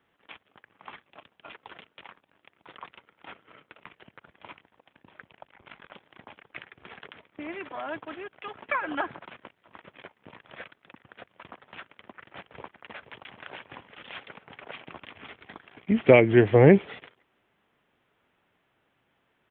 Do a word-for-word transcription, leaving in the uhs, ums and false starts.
Hey, bud, what are you doing? These dogs are fine.